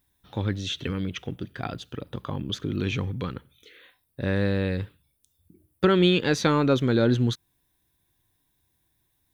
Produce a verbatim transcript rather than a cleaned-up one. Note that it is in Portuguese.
acordes extremamente complicados para tocar uma música de Legião Urbana. É... Pra mim, essa é uma das melhores músicas